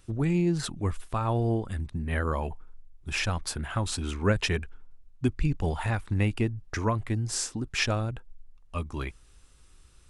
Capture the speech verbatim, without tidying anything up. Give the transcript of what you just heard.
The ways were foul and narrow, the shops and houses wretched, the people half-naked, drunken, slipshod, ugly.